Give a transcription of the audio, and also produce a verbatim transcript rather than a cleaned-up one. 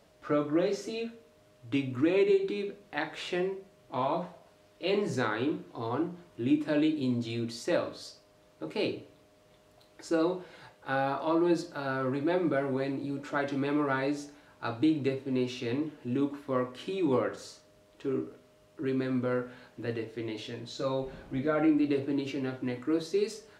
progressive degradative action of enzyme on lethally injured cells. Okay, so uh, always uh, remember, when you try to memorize a big definition, look for keywords to remember the definition. So regarding the definition of necrosis,